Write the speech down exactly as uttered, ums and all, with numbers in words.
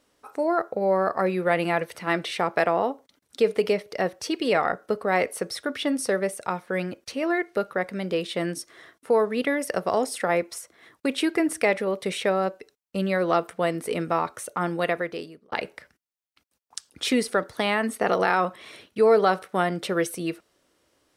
for, or are you running out of time to shop at all? Give the gift of T B R, Book Riot's subscription service offering tailored book recommendations for readers of all stripes, which you can schedule to show up in your loved one's inbox on whatever day you'd like. Choose from plans that allow your loved one to receive